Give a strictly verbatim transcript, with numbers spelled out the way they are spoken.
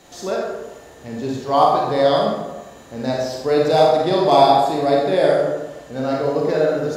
slip and just drop it down, and that spreads out the gill biopsy right there. And then I go look at it under the